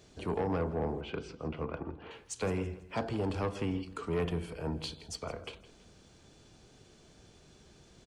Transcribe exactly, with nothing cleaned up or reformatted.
You all my warm wishes until then. Stay happy and healthy, creative and inspired.